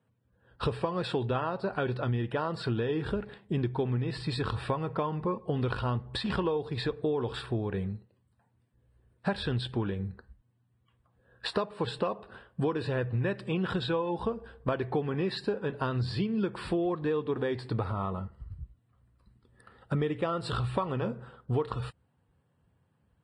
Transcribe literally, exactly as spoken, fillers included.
Gevangen soldaten uit het Amerikaanse leger in de communistische gevangenkampen ondergaan psychologische oorlogsvoering. Hersenspoeling. Stap voor stap worden ze het net ingezogen waar de communisten een aanzienlijk voordeel door weten te behalen. Amerikaanse gevangenen wordt gevangen